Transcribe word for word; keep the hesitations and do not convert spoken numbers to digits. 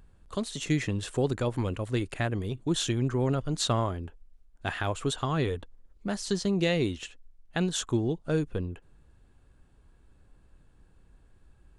Constitutions for the government of the Academy were soon drawn up and signed. A house was hired, masters engaged, and the school opened.